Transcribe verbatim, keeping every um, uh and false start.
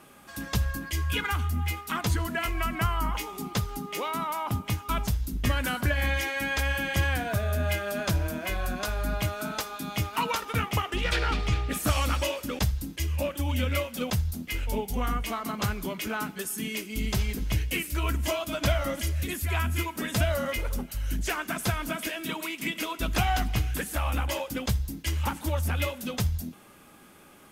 Give me now. I told them no, no. Whoa, I man a bless. I want to them, Bobby. Give me now. It's all about the. Oh, do you love the? Oh, go on, farmer man, go and plant the seed. It's good for the nerves. It's got to preserve. Chanta Santa send the wicked to the curve. It's all about the. Of course, I love the.